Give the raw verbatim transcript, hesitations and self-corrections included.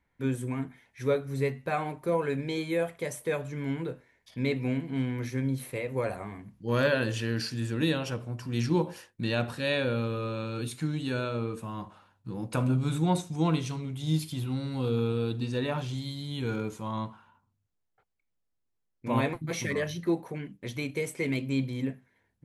besoin. Je vois que vous n'êtes pas encore le meilleur casteur du monde, mais bon, on- je m'y fais, voilà. Ouais, je, je suis désolé, hein, j'apprends tous les jours. Mais après, euh, est-ce qu'il y a, euh, enfin, en termes de besoins, souvent les gens nous disent qu'ils ont euh, des allergies. euh, Enfin, enfin, Ouais, moi je suis voilà. allergique aux cons. Je déteste les mecs débiles.